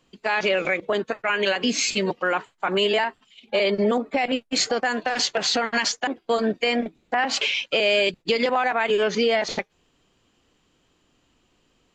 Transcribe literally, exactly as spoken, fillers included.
y el reencuentro anheladísimo con la familia. Eh, nunca he visto tantas personas tan contentas. Eh, yo llevo ahora varios días aquí